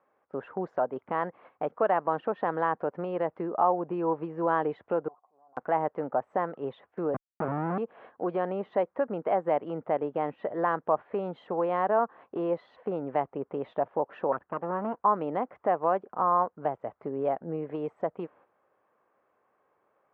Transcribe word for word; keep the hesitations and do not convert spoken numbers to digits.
augusztus huszadikán egy korábban sosem látott méretű audiovizuális produkciónak lehetünk a szem és fül, ugyanis egy több mint ezer intelligens lámpa fénysójára és fényvetítésre fog sor kerülni, aminek te vagy a vezetője, művészeti